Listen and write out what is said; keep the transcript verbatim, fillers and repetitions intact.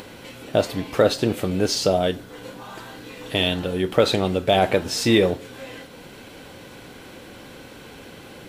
has to be pressed in from this side, and uh, you're pressing on the back of the seal.